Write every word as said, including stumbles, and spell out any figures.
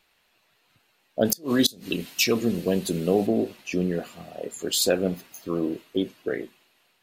Until recently, children went to Noble Junior High for seventh through eighth grade.